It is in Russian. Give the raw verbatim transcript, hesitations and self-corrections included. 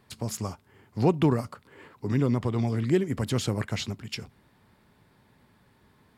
сползла. Вот дурак. Умиленно подумал Вильгельм и потерся в Аркаша на плечо.